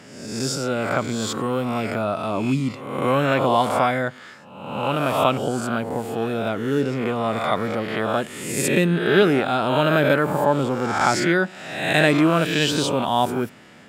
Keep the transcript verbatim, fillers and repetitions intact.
This is a company that's growing like a, a weed, growing like a wildfire. One of my fun holds in my portfolio that really doesn't get a lot of coverage out here, but it's been really uh, one of my better performers over the past year. And I do want to finish this one off with